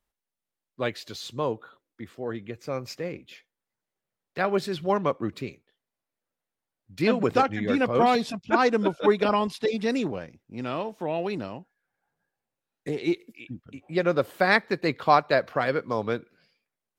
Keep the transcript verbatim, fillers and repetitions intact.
likes to smoke before he gets on stage. That was his warm-up routine. Deal and with Doctor it, New York Dina Post. Probably supplied him before he got on stage anyway, you know, for all we know. It, it, you know, the fact that they caught that private moment